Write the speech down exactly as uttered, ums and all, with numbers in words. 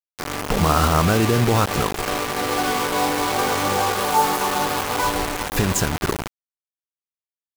Pomáháme lidem bohatnout. Fincentrum.